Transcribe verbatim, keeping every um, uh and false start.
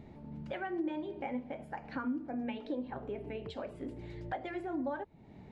There are many benefits that come from making healthier food choices, but there is a lot of